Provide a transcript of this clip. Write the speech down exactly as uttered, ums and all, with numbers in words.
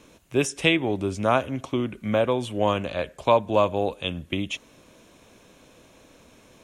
This table does not include medals won at club level and beach.